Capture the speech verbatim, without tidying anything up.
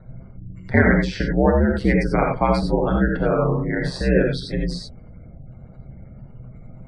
Parents should warn their kids about possible undertow near sieves. It's